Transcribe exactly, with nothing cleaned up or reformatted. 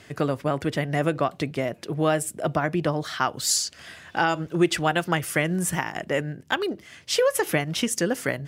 of wealth, which I never got to get, was a Barbie doll house, um, which one of my friends had. And I mean, she was a friend. She's still a friend.